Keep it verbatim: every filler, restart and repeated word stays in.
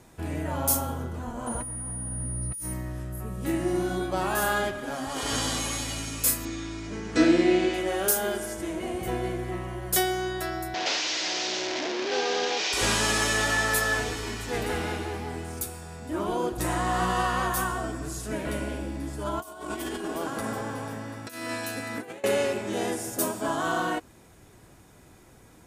it all apart for you, my God. Greater still, no time can taste, no doubt the strength of you are, the greatness of our